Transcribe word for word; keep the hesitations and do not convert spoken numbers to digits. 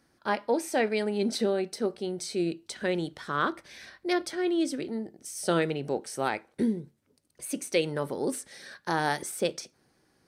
I also really enjoyed talking to Tony Park. Now, Tony has written so many books, like sixteen novels uh, set